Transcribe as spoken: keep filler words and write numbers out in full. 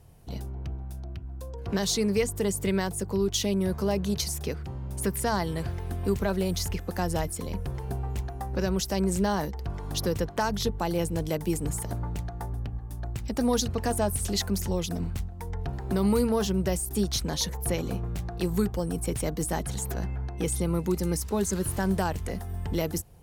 Наши инвесторы стремятся к улучшению экологических, социальных и управленческих показателей, потому что они знают, что это также полезно для бизнеса. Это может показаться слишком сложным, но мы можем достичь наших целей и выполнить эти обязательства, если мы будем использовать стандарты для обеспечения